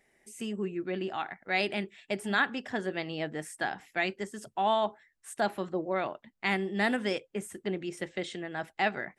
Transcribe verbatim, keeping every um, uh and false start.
see who you really are, right? And it's not because of any of this stuff, right? This is all stuff of the world, and none of it is going to be sufficient enough ever.